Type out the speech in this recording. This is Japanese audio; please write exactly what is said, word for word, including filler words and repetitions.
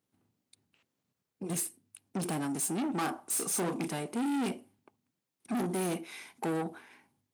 です。みたいなんですね。まあ、そそうみたいで、なんで、こう